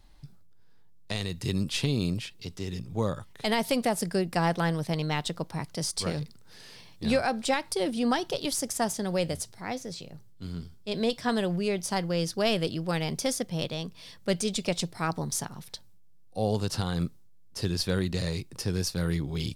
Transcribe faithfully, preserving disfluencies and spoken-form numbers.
and it didn't change, it didn't work. And I think that's a good guideline with any magical practice too. Right. Yeah. Your objective, you might get your success in a way that surprises you. Mm-hmm. It may come in a weird sideways way that you weren't anticipating, but did you get your problem solved? All the time, to this very day, to this very week,